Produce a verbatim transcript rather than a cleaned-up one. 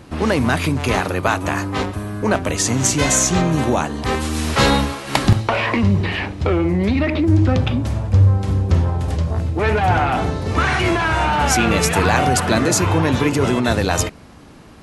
Una imagen que arrebata. Una presencia sin igual. Uh, mira quién está aquí. ¡Buena máquina! Cine Estelar resplandece con el brillo de una de las